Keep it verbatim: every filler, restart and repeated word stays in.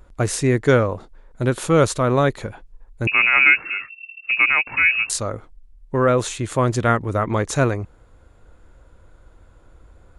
I see a girl, and at first I like her, and so, or else she finds it out without my telling.